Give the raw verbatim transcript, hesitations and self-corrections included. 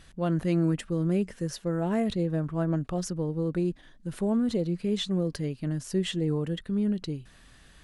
One thing which will make this variety of employment possible will be the form that education will take in a socially ordered community.